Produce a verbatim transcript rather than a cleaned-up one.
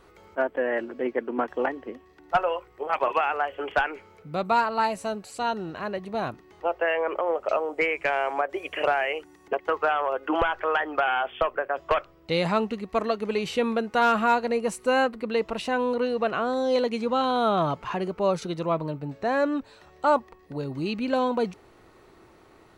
Ate lebih ke Dumak Lanti. Halo, nga baba license san. Baba license san ana jubab. Ngate ngan ong ong de ka madi tharai. Nato ka Dumak Lan ba sob ka kot. Te hang tu ki perlo ke beli shim bentah ha kani ke step ke beli persang ru ban ai lagi jubab. Hari ke pos ke jurwa bangan bentam up where we belong by